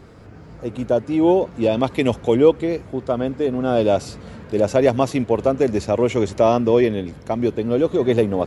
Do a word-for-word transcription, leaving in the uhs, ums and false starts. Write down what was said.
equitativo y además que nos coloque justamente en una de las, de las áreas más importantes del desarrollo que se está dando hoy en el cambio tecnológico, que es la innovación.